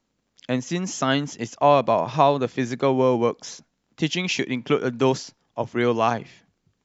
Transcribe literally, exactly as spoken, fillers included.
And since science is all about how the physical world works teaching should include a dose of real life